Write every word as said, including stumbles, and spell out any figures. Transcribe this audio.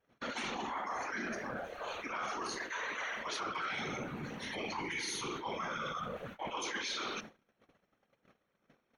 Mas também compromisso com ela, com todos os cristãos.